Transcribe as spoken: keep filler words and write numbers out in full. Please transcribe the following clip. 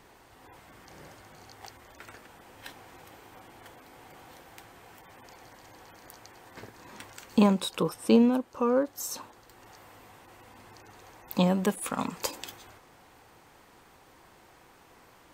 and two thinner parts at the front.